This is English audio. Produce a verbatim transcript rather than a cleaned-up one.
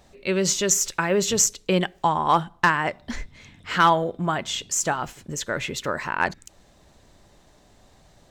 It was just, I was just in awe at how much stuff this grocery store had.